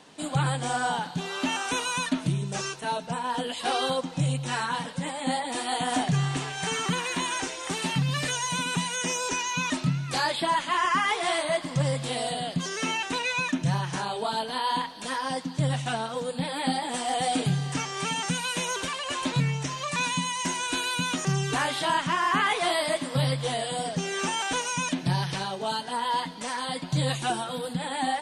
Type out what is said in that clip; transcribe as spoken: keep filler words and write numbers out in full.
وانا في مكتب الحب كعتاب لا شهايد وجه لها ولا نجحوني لا شهايد وجه لها ولا نجحوني